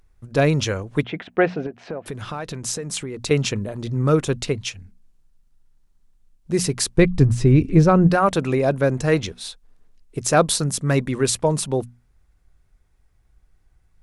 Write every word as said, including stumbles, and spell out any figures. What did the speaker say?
of danger, which expresses itself in heightened sensory attention and in motor tension. This expectancy is undoubtedly advantageous. Its absence may be responsible